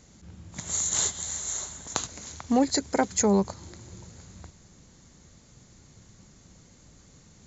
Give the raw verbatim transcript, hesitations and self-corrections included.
мультик про пчелок